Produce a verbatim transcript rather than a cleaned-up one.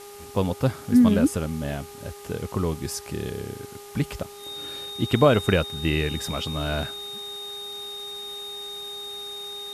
på en måte, hvis man mm. leser dem med et økologisk blikk da. Ikke bare fordi at de liksom er sånne